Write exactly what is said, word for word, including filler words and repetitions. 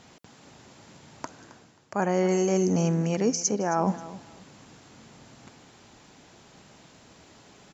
параллельные миры сериал